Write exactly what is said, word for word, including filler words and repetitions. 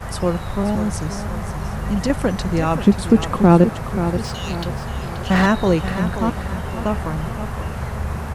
sort of paralysis, indifferent to the objects which crowded, crowded, crowded, and happily concoct suffering.